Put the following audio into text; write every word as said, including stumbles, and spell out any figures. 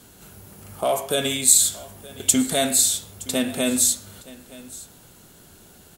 half pennies, two pence, ten pence.